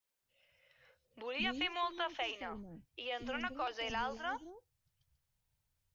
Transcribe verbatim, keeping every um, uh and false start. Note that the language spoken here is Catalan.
Volia fer molta feina, i entre una cosa i l'altra...